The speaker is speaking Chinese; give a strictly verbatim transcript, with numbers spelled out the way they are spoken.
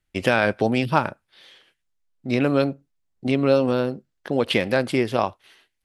你在伯明翰，你能不能你能不能跟我简单介绍